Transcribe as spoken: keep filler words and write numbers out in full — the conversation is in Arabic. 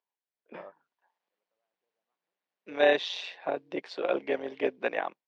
ماشي، هديك سؤال جميل جدا يا عم.